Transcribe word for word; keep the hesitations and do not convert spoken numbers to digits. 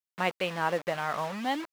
Might they not have been our own men?